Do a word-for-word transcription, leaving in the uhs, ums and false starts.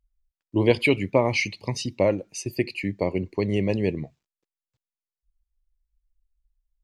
L'ouverture du parachute principal s'effectue par une poignée manuellement.